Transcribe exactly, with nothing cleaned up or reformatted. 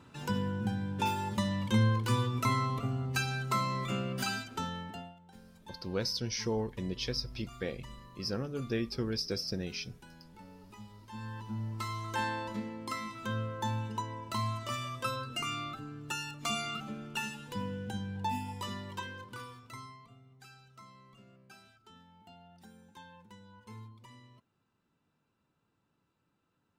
Of the western shore in the Chesapeake Bay is another day tourist destination.